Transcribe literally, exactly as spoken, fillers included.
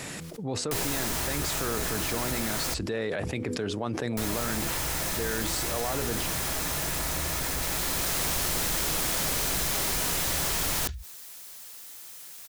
Well, Sophie-Anne, thanks for, for joining us today. I think if there's one thing we learned, there's a lot of it.